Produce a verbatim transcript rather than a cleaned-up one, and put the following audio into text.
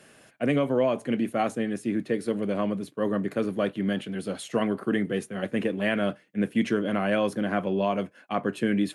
I think overall it's going to be fascinating to see who takes over the helm of this program because of, like you mentioned, there's a strong recruiting base there. I think Atlanta in the future of N I L is going to have a lot of opportunities